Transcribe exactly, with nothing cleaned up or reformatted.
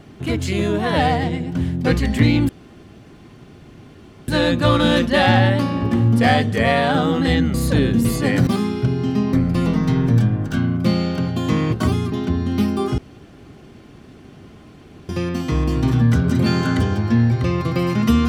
get you high, but your dreams are gonna die, tied down in suspense.